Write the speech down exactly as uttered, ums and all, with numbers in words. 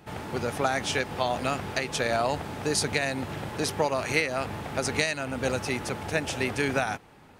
with a flagship partner, H A L. This again, this product here has again an ability to potentially do that.